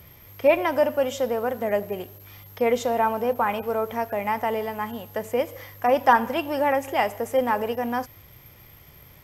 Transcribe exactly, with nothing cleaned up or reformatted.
खेड नगर परिषदेवर धडक दिली। खेड शहरामध्ये पाणी पुरवठा करण्यात आलेला नाही, तसेच काही तांत्रिक बिघाड असल्यास तसे नागरिकांना